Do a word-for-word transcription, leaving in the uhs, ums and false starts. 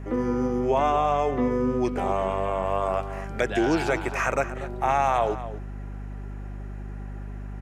واو دا بدي وجهك يتحرك. آو